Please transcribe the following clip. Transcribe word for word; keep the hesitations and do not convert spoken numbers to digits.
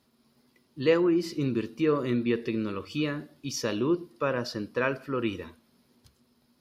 Lewis invirtió en biotecnología y salud para Central Florida.